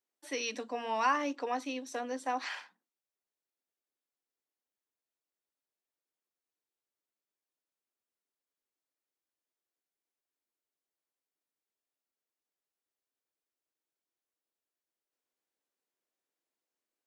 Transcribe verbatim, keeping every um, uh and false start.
Sí, tú como: "Ay, ¿cómo así? ¿Usted dónde estaba?".